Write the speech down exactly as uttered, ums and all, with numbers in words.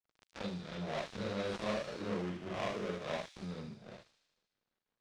and, and watching it, and I thought, you know, we, we have it at Austin, and